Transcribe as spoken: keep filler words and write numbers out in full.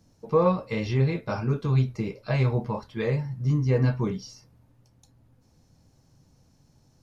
L'aéroport est géré par l'Autorité aéroportuaire d'Indianapolis.